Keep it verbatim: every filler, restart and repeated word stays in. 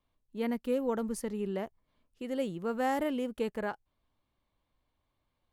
எனக்கே உடம்பு சரியில்ல, இதுல இவ வேற லீவ் கேக்குறா.